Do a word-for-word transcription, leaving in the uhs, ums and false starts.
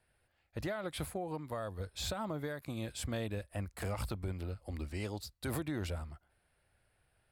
Het jaarlijkse forum waar we samenwerkingen smeden en krachten bundelen om de wereld te verduurzamen.